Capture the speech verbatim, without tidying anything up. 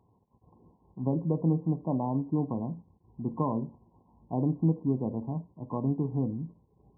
Wealth definition इसका नाम क्यों पड़ा? बिकॉज एडम स्मिथ ये कहता था, अकॉर्डिंग टू हिम